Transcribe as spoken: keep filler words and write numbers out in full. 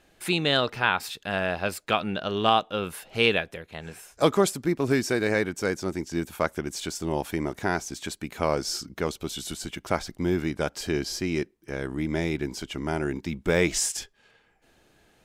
female cast uh, has gotten a lot of hate out there, Kenneth. Of course, the people who say they hate it say it's nothing to do with the fact that it's just an all-female cast. It's just because Ghostbusters was such a classic movie that to see it uh, remade in such a manner and debased